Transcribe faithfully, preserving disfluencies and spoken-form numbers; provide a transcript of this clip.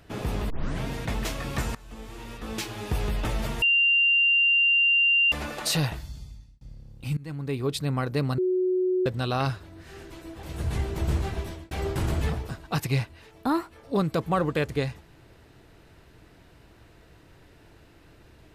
ಛೇ, ಹಿಂದೆ ಮುಂದೆ ಯೋಚನೆ ಮಾಡದೆ ಮನೆಲ್ಲ ಅದಕ್ಕೆ ಒಂದ್ ತಪ್ಪು ಮಾಡ್ಬಿಟ್ಟೆ ಅದಕ್ಕೆ.